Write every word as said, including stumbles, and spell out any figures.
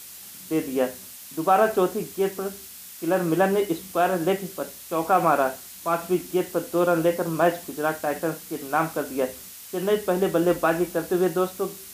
दे दिया। दोबारा चौथी गेंद पर किलर मिलर ने स्क्वायर लेग पर चौका मारा। पांचवी गेंद पर दो रन लेकर मैच गुजरात टाइटंस के नाम कर दिया। चेन्नई पहले बल्लेबाजी करते हुए दोस्तों